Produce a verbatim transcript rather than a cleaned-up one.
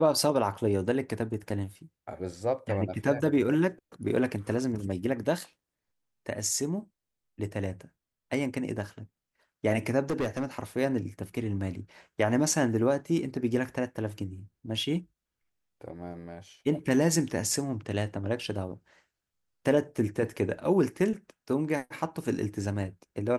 بقى بسبب العقلية، وده اللي الكتاب بيتكلم فيه. آه، بالظبط، ما يعني انا الكتاب ده فاهم. بيقول لك بيقول لك انت لازم لما يجيلك دخل تقسمه لثلاثة، ايا كان ايه دخلك. يعني الكتاب ده بيعتمد حرفيا التفكير المالي. يعني مثلا دلوقتي انت بيجيلك ثلاثة آلاف جنيه، ماشي؟ تمام ماشي. انت لازم تقسمهم ثلاثة، مالكش دعوة. ثلاث تلتات كده، اول تلت تقوم جاي حاطه في الالتزامات اللي هو